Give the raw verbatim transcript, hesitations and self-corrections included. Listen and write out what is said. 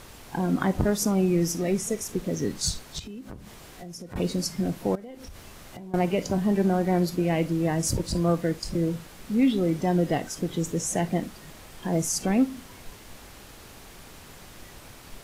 Um, I personally use Lasix because it's cheap, and so patients can afford it. And when I get to one hundred milligrams B I D, I switch them over to usually Demodex, which is the second highest strength.